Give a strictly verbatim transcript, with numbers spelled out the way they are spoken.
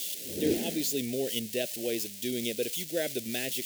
There are obviously more in-depth ways of doing it, but if you grab the magic